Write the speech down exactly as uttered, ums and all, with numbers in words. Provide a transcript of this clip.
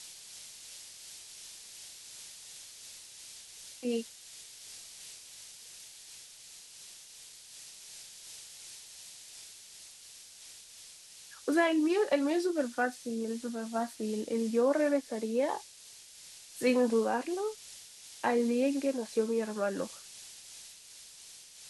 Sí. O sea, el mío, el mío es súper fácil, súper fácil. El yo regresaría, sin dudarlo, al día en que nació mi hermano.